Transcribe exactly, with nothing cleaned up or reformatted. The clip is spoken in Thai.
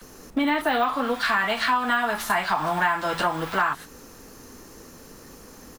ไม่แน่ใจว่าคุณลูกค้าได้เข้าหน้าเว็บไซต์ของโรงแรมโดยตรงหรือเปล่า